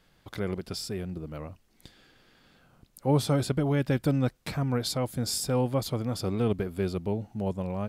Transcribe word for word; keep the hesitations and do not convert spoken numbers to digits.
Look a little bit to see under the mirror. Also, it's a bit weird. They've done the camera itself in silver, so I think that's a little bit visible, more than I like.